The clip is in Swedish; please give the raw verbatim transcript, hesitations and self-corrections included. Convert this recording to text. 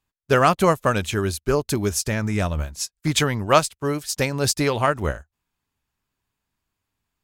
Their outdoor furniture is built to withstand the elements, featuring rust-proof stainless steel hardware.